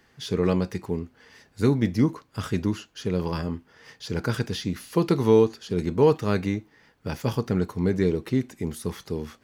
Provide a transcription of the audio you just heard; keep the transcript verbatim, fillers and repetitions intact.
של עולם התיקון. זהו בדיוק החידוש של אברהם, שלקח את השאיפות הגבוהות של הגיבור הטרגי, והפך אותם לקומדיה אלוקית עם סוף טוב.